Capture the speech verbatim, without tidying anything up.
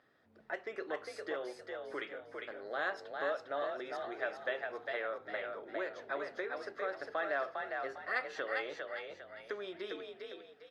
I think it looks think still, it looks still pretty good. Pretty and good. last last but not least, we have Vent Repair Mango, which I was very surprised to find out is actually three D.